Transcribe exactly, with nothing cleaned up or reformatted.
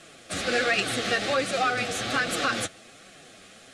For the race, if their boys are orange, sometimes hats